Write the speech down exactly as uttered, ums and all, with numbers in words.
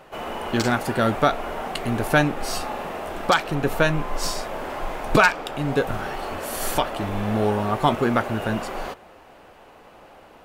you're going to have to go back in defence, back in defence, back in de- oh, you fucking moron. I can't put him back in defence.